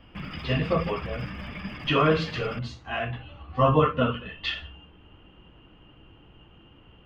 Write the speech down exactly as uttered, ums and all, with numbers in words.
Jennifer Potter, Joel Stearns, and Robert Turknett.